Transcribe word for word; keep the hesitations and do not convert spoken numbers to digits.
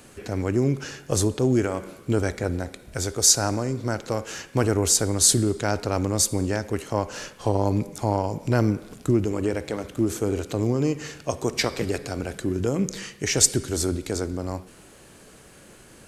vagyunk, azóta újra növekednek ezek a számaink, mert a Magyarországon a szülők általában azt mondják, hogy ha, ha, ha nem küldöm a gyerekemet külföldre tanulni, akkor csak egyetemre küldöm, és ez tükröződik ezekben a